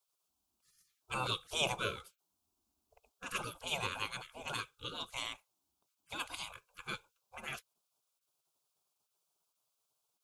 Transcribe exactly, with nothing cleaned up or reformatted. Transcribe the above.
มันหลุดพี่หรือเปล่าถ้าจะหลุดพี่เลยอะไรกันพี่ก็แบบเออโอเคคิดว่าแพง